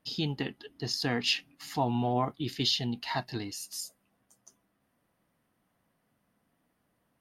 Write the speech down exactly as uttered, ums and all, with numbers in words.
hindered the search for more efficient catalysts.